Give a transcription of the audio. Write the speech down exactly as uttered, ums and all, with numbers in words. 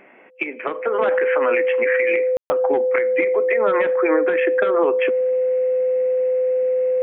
И двата знака са налични, Фили. Ако преди година някой ми беше казал, че